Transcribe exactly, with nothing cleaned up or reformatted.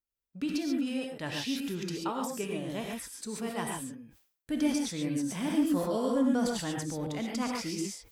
bitten wir, das Schiff durch die Ausgänge rechts zu verlassen. Pedestrians heading for urban bus transport and taxis,